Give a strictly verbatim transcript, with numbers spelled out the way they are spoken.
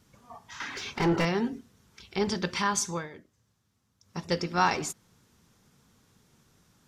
And then enter the password of the device.